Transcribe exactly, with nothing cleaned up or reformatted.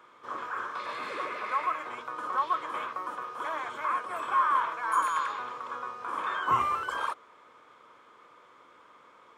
Don't look at me. Don't look at me. Yes, yes, yes.